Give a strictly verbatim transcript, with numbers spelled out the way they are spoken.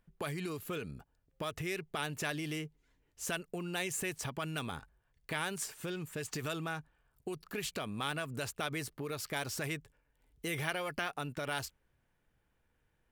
पहिलो फिल्म पथेर पाञ्चालीले सन् उन्नाइस सय छपन्नमा कान्स फिल्म फेस्टिभलमा उत्कृष्ट मानव दस्तावेज पुरस्कारसहित एघारवटा अन्तर्राष्ट्रिय